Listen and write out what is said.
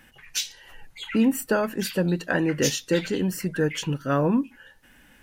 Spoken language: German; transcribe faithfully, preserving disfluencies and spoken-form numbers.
Biensdorf ist damit eine der Städte im süddeutschen Raum,